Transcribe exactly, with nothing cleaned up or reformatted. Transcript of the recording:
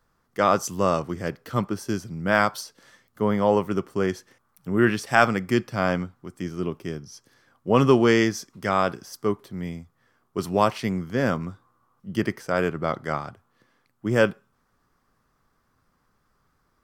God's love. We had compasses and maps going all over the place, and we were just having a good time with these little kids. One of the ways God spoke to me was watching them get excited about God. We had